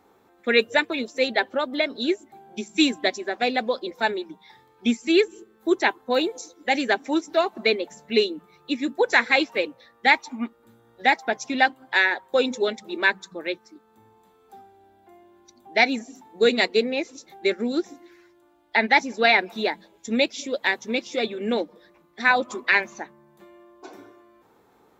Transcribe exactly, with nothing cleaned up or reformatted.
For example, you say the problem is disease that is available in family. Disease, put a point, that is a full stop, then explain. If you put a hyphen, that, that particular uh, point won't be marked correctly. That is going against the rules, and that is why I'm here, to make sure, uh, to make sure you know how to answer.